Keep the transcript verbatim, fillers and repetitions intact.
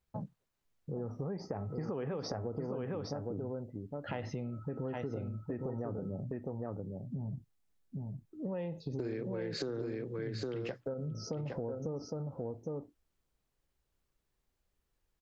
我有时会想，其实我也有想过，其实我也有想过这个问题，开心会不会是最重要的呢？最重要的呢？嗯嗯，因为其实对我也是，对我也是人生活着生活着